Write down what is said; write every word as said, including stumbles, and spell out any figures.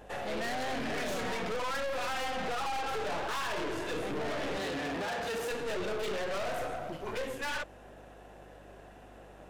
Amen. We should be glorifying God to the highest this morning. Amen. Not just sitting there looking at us. It's not